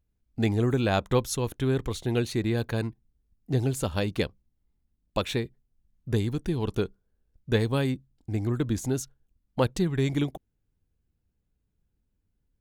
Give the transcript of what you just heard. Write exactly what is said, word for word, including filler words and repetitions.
നിങ്ങളുടെ laptop software പ്രശ്നങ്ങൾ ശരിയാക്കാൻ ഞങ്ങൾ സഹായിക്കാം, പക്ഷേ ദൈവത്തെ ഓർത്ത് ദയവായി നിങ്ങളുടെ ബിസിനസ്സ് മറ്റെവിടെയെങ്കിലും